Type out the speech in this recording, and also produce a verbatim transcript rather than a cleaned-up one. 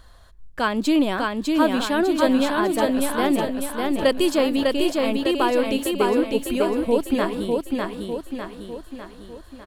कांजिण्या हा विषाणूजन्य आजार असल्याने प्रतिजैविके अँटिबायोटिक्स देऊन उपयोग होत नाही.